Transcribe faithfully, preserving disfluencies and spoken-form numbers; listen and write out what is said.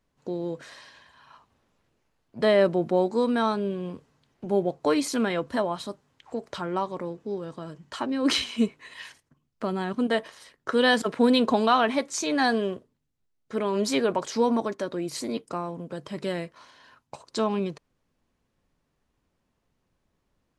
고, 네, 뭐 먹으면, 뭐 먹고 있으면 옆에 와서 꼭 달라 그러고 약간 탐욕이 많아요. 근데 그래서 본인 건강을 해치는 그런 음식을 막 주워 먹을 때도 있으니까 그러니까 되게 걱정이